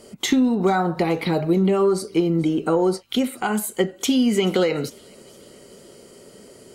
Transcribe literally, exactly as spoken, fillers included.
Two round die-cut windows in the O's give us a teasing glimpse